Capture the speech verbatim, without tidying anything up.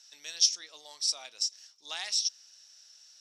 in ministry alongside us. Last